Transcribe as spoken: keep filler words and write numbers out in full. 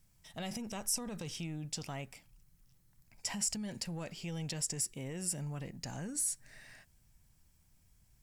And I think that's sort of a huge, like, testament to what healing justice is and what it does.